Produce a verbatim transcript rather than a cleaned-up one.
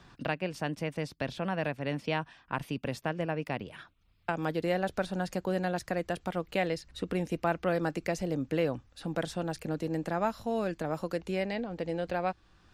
Raquel Sánchez es persona de referencia arciprestal de la Vicaría. La mayoría de las personas que acuden a las Cáritas parroquiales, su principal problemática es el empleo. Son personas que no tienen trabajo, el trabajo que tienen, aun teniendo trabajo,